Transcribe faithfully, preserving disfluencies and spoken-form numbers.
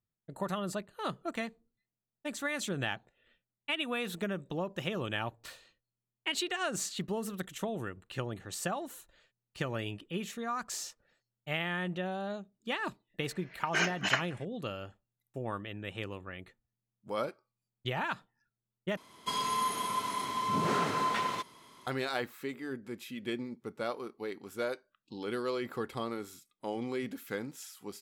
And Cortana's like, oh, okay. Thanks for answering that. Anyways, we're gonna blow up the Halo now. And she does. She blows up the control room, killing herself, killing Atriox, and uh, yeah, basically causing that giant hole to form in the Halo ring. What? Yeah. Yeah. I mean, I figured that she didn't, but that was, wait, was that literally Cortana's only defense? Was